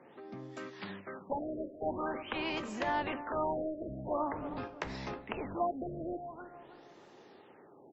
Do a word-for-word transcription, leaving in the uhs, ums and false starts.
Блужить за веком, після